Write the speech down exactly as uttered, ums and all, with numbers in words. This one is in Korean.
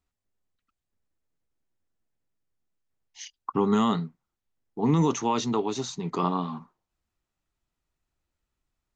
그러면 먹는 거 좋아하신다고 하셨으니까